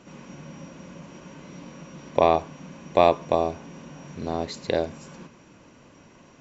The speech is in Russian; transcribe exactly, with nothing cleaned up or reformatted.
па папа Настя.